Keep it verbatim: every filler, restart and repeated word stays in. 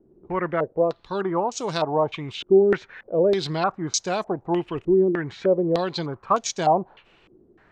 Quarterback Brock Purdy also had rushing scores. L A's Matthew Stafford threw for three hundred seven yards and a touchdown.